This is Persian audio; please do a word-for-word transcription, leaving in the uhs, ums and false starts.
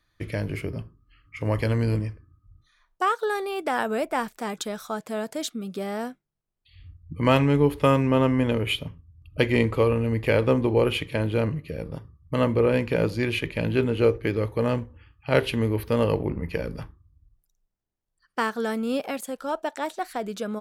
شکنجه شدم. شما که نمیدونید. بغلانی درباره دفترچه خاطراتش میگه به من میگفتن، منم مینوشتم. اگه این کارو نمیکردم دوباره شکنجه میکردم. منم برای اینکه از زیر شکنجه نجات پیدا کنم هرچی میگفتن قبول میکردم. بغلانی ارتکاب به قتل خدیجه